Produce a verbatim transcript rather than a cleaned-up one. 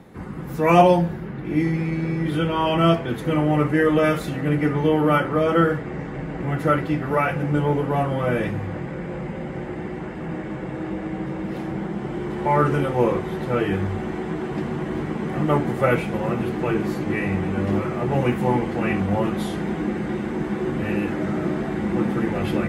Throttle, easing on up. It's going to want to veer left, so you're going to give it a little right rudder. You want to try to keep it right in the middle of the runway. Harder than it looks, I tell you. I'm no professional, I just play this game, you know. I've only flown a plane once, and it looked pretty much like